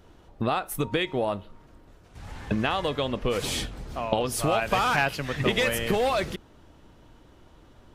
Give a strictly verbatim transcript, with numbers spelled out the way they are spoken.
That's the big one. And now they'll go on the push. Oh, oh and swap back. Catch him with the he gets wave. Caught again.